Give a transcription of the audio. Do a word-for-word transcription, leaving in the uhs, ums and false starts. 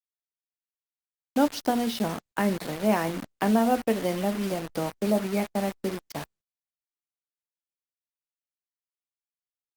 No obstant això, any rere any anava perdent la brillantor que l'havia caracteritzat.